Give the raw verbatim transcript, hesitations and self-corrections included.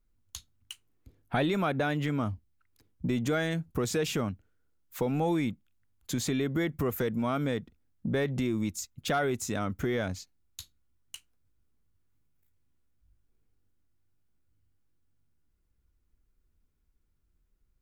Halima Danjuma dey join procession for Mawlid to celebrate Prophet Muhammad birthday with charity and prayers.